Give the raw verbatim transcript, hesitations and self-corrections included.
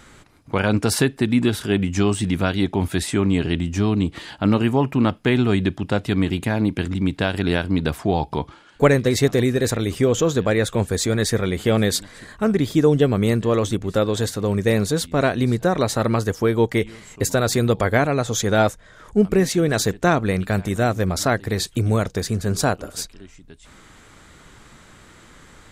quarantasette leaders religiosi di varie confessioni e religioni hanno rivolto un appello ai deputati americani per limitare le armi da fuoco. cuarenta y siete líderes religiosos de varias confesiones y religiones han dirigido un llamamiento a los diputados estadounidenses para limitar las armas de fuego que están haciendo pagar a la sociedad un precio inaceptable en cantidad de masacres y muertes insensatas.